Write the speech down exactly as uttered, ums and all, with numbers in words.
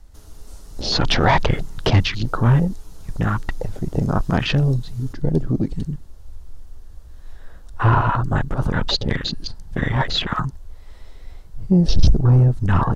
Such a racket! Can't you keep quiet? You've knocked everything off my shelves, you dreaded hooligan. Ah, my brother upstairs is very high-strung. His is the way of knowledge